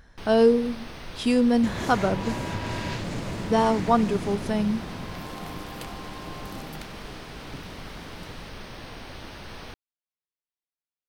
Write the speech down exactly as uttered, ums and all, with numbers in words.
Oh, human hubbub, thou wonderful thing.